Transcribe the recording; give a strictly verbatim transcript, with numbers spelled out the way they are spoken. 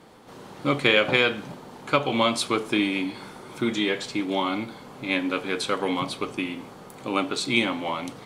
Okay, I've had a couple months with the Fuji X T one, and I've had several months with the Olympus E M one.